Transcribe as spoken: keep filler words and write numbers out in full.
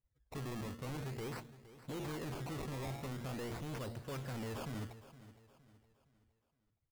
to the alternative is major institutional lockdowns foundations like the Ford Foundation